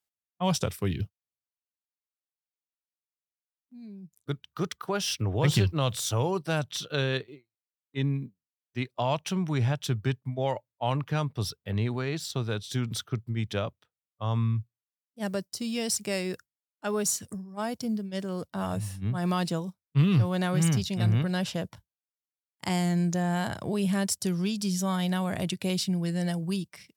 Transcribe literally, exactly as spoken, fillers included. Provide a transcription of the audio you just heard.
How was that for you? Good, good question. Was it not so that uh, in the autumn we had a bit more on campus anyway, so that students could meet up? Um, yeah, but two years ago, I was right in the middle of mm-hmm. my module. Mm. So when I was mm. teaching mm-hmm. entrepreneurship, and uh, we had to redesign our education within a week